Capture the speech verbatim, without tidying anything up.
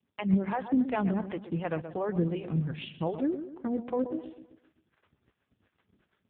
And her husband found out that she had a fleur-de-lis on her shoulder, cried Porthos.